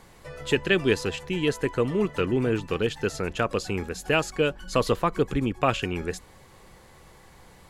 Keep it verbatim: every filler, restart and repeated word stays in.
Ce trebuie să știi este că multă lume își dorește să înceapă să investească sau să facă primii pași în investiții.